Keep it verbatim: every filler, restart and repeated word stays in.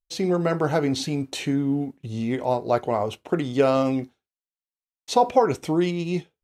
seem to remember having seen two, year, like when I was pretty young. Saw part of three